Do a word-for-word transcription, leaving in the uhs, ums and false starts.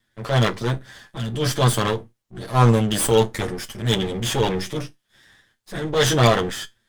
kaynaklı. Hani duştan sonra bir alnın bir soğuk görmüştür. Ne bileyim bir şey olmuştur. Senin başın ağrımış.